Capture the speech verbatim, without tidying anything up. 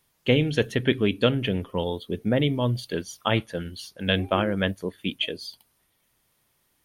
Games are typically dungeon crawls with many monsters, items, and environmental features.